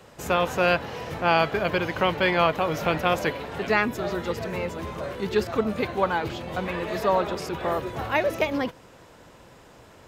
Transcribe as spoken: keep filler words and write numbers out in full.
Salsa, uh, a bit of the crumping, oh, I thought it was fantastic. The dancers are just amazing. You just couldn't pick one out. I mean, it was all just superb. I was getting like